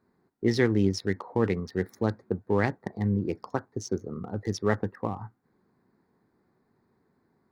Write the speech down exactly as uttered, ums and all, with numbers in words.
Isserlis's recordings reflect the breadth and the eclecticism of his repertoire.